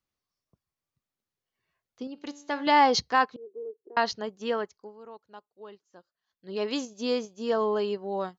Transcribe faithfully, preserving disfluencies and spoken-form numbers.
Ты не представляешь, как мне было страшно делать кувырок на кольцах, но я везде сделала его.